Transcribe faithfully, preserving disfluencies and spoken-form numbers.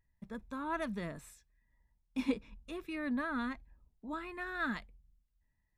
at the thought of this. If you're not, why not?